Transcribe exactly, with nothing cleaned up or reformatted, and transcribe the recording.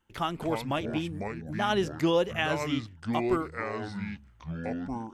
concourse, concourse might be might not be as good as the as good upper as the upper